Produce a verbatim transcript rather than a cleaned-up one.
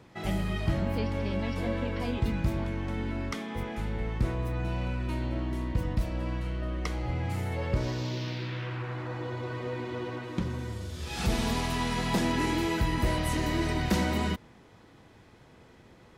안녕하세요. 시스템을 샘플 파일입니다.